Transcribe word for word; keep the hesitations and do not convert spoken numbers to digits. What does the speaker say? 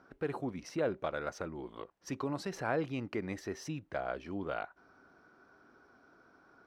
perjudicial para la salud. Si conoces a alguien que necesita ayuda,